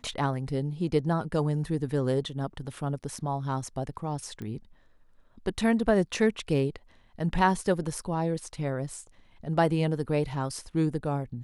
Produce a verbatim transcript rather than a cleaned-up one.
Allington, he did not go in through the village and up to the front of the small house by the cross street, but turned by the church gate and passed over the squire's terrace and by the end of the great house through the garden.